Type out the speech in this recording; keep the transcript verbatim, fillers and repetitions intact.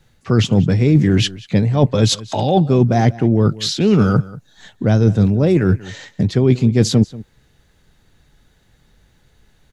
personal behaviors can help us all go back to work sooner rather than later until we can get some